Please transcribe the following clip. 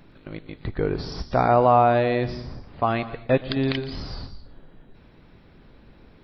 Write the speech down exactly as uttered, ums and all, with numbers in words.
And we need to go to Stylize, find edges.